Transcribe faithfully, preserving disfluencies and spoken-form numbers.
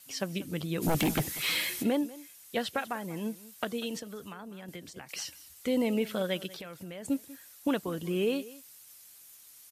så vild med lige at uddybe. Men jeg spørger bare en anden, og det er en, som ved meget mere om den slags. Det er nemlig Frederikke Kjerulf Madsen. Hun er både læge,